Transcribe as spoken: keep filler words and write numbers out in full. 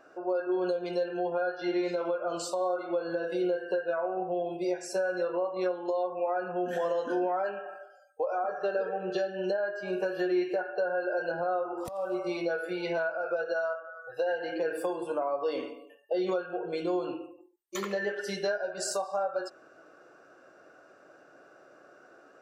الأولون من المهاجرين والأنصار والذين اتبعوهم بإحسان رضي الله عنهم ورضوا عنه وأعد لهم جنات تجري تحتها الأنهار خالدين فيها أبدا ذلك الفوز العظيم. أيها المؤمنون، إن الاقتداء بالصحابة